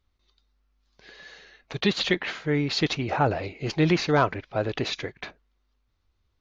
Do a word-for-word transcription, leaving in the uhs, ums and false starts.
The district-free city Halle is nearly surrounded by the district.